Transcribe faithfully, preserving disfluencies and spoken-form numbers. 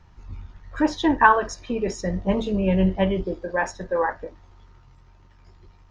Christian Alex Peterson engineered and edited the rest of the record.